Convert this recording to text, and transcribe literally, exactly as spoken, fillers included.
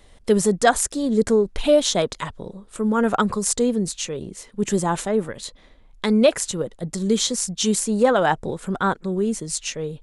There was a dusky little pear-shaped apple from one of Uncle Stephen's trees, which was our favourite, and next to it a delicious juicy yellow apple from Aunt Louisa's tree.